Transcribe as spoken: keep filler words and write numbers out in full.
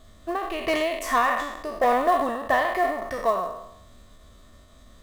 কেটেলের ছাড়যুক্ত পণ্যগুলো তালিকাভুক্ত করো।